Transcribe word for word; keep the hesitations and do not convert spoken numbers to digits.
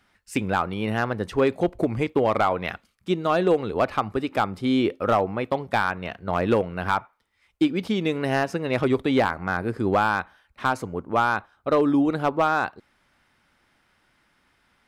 สิ่งเหล่านี้นะฮะมันจะช่วยควบคุมให้ตัวเราเนี่ยกินน้อยลงหรือว่าทำพฤติกรรมที่เราไม่ต้องการเนี่ยน้อยลงนะครับอีกวิธีนึงนะฮะซึ่งอันนี้เขายกตัวอย่างมาก็คือว่าถ้าสมมุติว่าเรารู้นะครับว่า